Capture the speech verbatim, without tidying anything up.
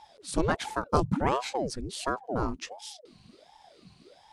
So much for operations in shop marches.